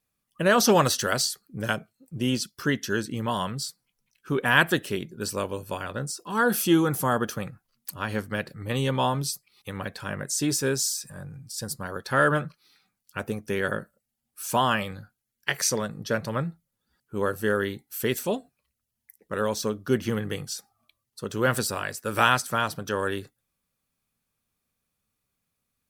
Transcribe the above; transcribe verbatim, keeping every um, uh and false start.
And I also want to stress that these preachers, imams, who advocate this level of violence are few and far between. I have met many imams in my time at C S I S and since my retirement. I think they are fine, excellent gentlemen who are very faithful, but are also good human beings. So to emphasize, the vast, vast majority